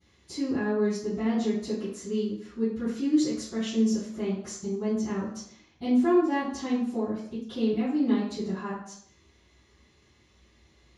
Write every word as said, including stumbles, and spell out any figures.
Two hours the badger took its leave, with profuse expressions of thanks, and went out, and from that time forth it came every night to the hut.